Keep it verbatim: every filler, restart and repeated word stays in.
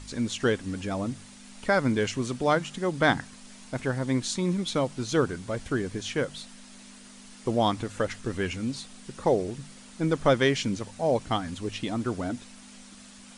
in the Strait of Magellan, Cavendish was obliged to go back after having seen himself deserted by three of his ships. The want of fresh provisions, the cold, and the privations of all kinds which he underwent,